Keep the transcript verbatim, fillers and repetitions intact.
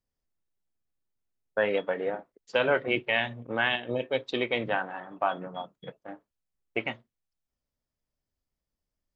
सही है, बढ़िया। चलो ठीक है, मैं मेरे को एक्चुअली कहीं जाना है, बाद में बात करते हैं, ठीक है?